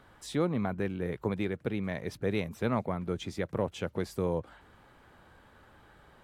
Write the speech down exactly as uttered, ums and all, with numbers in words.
ma delle, come dire, prime esperienze, no? Quando ci si approccia a questo